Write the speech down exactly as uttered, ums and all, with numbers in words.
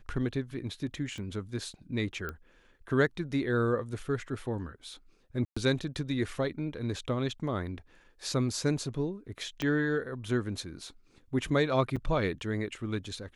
primitive institutions of this nature, corrected the error of the first reformers, and presented to the affrighted and astonished mind some sensible exterior observances which might occupy it during its religious activity.